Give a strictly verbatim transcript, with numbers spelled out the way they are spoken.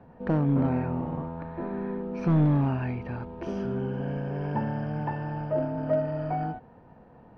たんだよ、その間ずーっと。